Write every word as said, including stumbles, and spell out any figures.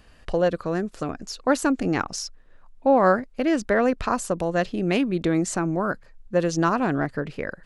political influence, or something else. Or it is barely possible that he may be doing some work that is not on record here.